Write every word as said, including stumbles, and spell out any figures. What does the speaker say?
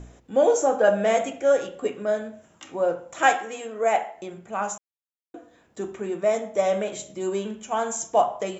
Most of the medical equipment were tightly wrapped in plastic to prevent damage during transportation.